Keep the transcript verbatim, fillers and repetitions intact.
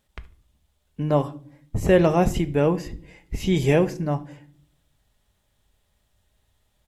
neɣ talɣa tibawt, tigawt neɣ